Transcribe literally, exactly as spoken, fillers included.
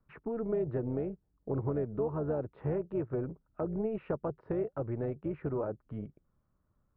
नागपुर में जन्मे उन्होंने दो हज़ार छह की फिल्म अग्नि शपथ से अभिनय की शुरुआत की।